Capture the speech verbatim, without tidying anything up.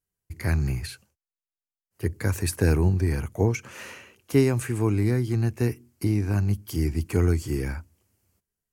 κανείς. Και καθυστερούν διαρκώς και η αμφιβολία γίνεται η ιδανική δικαιολογία.